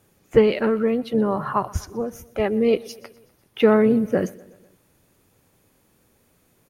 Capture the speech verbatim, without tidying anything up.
The original house was damaged during the